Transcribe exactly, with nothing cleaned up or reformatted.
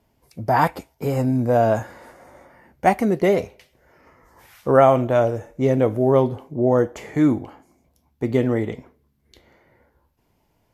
back in the back in the day, around uh, the end of World War Two, begin reading.